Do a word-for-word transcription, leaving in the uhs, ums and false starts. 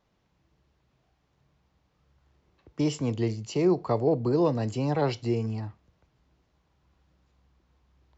песни для детей у кого было на день рождения